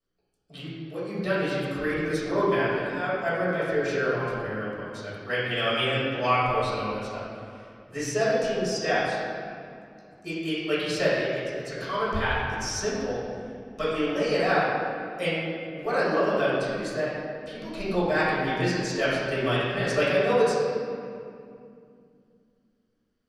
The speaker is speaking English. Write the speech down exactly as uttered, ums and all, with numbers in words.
you, what you've done is you've created this roadmap, and I, I've read my fair share of entrepreneurial books. I've read, you know, I mean, and blog posts and all that stuff. The seventeen steps, it, it like you said, it, it's a common path. It's simple, but you lay it out. And what I love about it too is that people can go back and revisit steps that they might have missed. Like I know it's